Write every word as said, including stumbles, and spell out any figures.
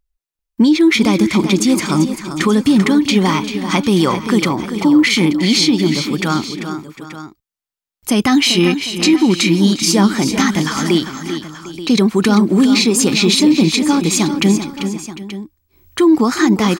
弥生时代的统治阶层除了便装之外，还备有各种公事仪式用的服装。在当时，织布制衣需要很大的劳力，这种服装无疑是显示身份之高的象征。中国汉代